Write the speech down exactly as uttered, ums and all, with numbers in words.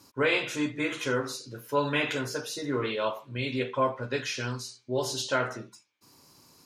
Raintree Pictures, the filmmaking subsidiary of MediaCorp Productions, was started.